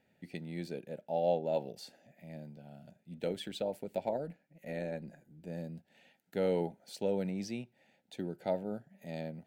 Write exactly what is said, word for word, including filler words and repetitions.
you can use it at all levels. And uh, you dose yourself with the hard, and then go slow and easy to recover and